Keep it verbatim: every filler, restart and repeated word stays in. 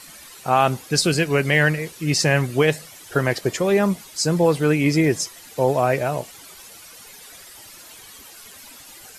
Um, this was it with Mayor and Eason with Permex Petroleum. Symbol is really easy. It's O I L.